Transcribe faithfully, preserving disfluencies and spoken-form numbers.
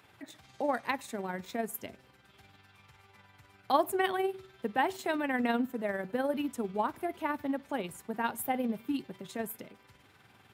or extra large show stick. Ultimately, the best showmen are known for their ability to walk their calf into place without setting the feet with the show stick.